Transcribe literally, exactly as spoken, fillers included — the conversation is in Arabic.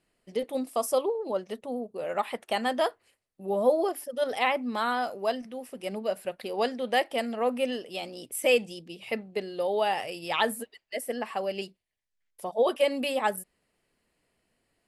والدته انفصلوا، والدته راحت كندا، وهو فضل قاعد مع والده في جنوب افريقيا. والده ده كان راجل يعني سادي، بيحب اللي هو يعذب الناس اللي حواليه، فهو كان بيعذب.